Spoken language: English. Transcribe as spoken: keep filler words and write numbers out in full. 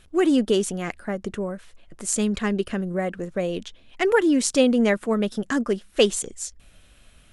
"What are you gazing at?" cried the dwarf, at the same time becoming red with rage. "And what are you standing there for, making ugly faces?"